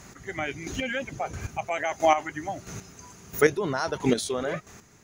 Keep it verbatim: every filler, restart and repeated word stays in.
Porque, mas não tinha jeito de apagar com a água de mão. Foi do nada, começou, né?